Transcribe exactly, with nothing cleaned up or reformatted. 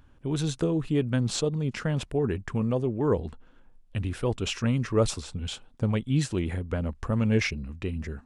It was as though he had been suddenly transported to another world, and he felt a strange restlessness that might easily have been a premonition of danger.